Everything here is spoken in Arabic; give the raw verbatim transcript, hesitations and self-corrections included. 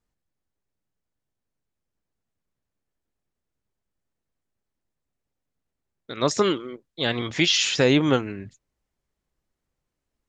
لان اصلا يعني مفيش تقريبا